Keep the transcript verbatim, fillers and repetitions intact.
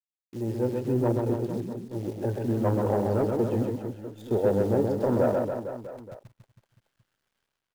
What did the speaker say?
Les infiniment petits et infiniment grands introduits seront les mêmes standards.